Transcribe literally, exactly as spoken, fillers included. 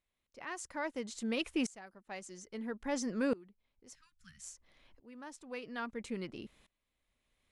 To ask Carthage to make these sacrifices in her present mood is hopeless. We must await an opportunity.